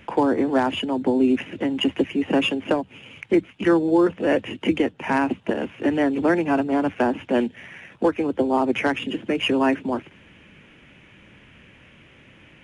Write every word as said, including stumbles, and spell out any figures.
core irrational beliefs in just a few sessions. So it's you're worth it to get past this, and then learning how to manifest and working with the law of attraction just makes your life more